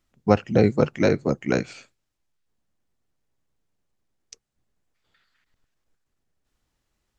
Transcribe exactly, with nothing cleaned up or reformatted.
Work life work life work life.